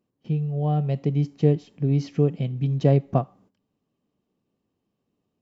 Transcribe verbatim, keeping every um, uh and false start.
Hinghwa Methodist Church Lewis Road and Binjai Park